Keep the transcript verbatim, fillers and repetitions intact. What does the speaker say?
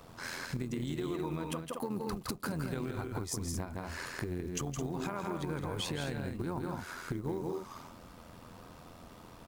근데 이제 이력을 보면 조금 독특한 이력을 갖고 있습니다. 그 조부 할아버지가 러시아인이고요. 그리고